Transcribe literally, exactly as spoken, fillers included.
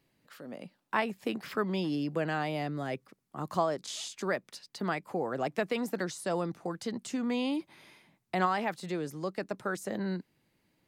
for me? I think for me, when I am like, I'll call it stripped to my core, like the things that are so important to me, and all I have to do is look at the person